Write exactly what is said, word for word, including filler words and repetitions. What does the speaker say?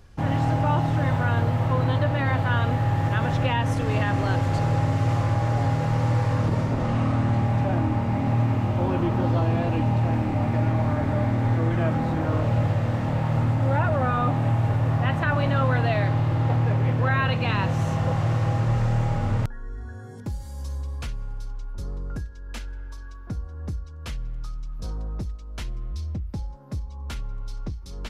Finished the Gulfstream run, pulling into Marathon. How much gas do we have left? ten. Only because I added ten like an hour ago. So we'd have zero. Ruh-roh. That's how we know we're there. We're out of gas.